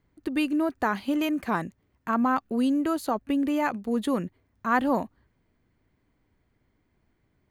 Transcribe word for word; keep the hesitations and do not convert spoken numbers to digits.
ᱩᱫᱵᱤᱜᱱᱚ ᱛᱟᱦᱮᱸ ᱞᱮᱱᱠᱷᱟᱱ, ᱟᱢᱟᱜ ᱩᱭᱱᱰᱳ ᱥᱚᱯᱤᱝ ᱨᱮᱭᱟᱜ ᱵᱩᱡᱩᱱ ᱟᱨᱦᱚᱸ